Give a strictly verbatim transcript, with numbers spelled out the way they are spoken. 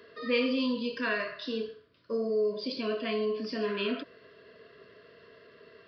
Verde indica que o sistema está em funcionamento.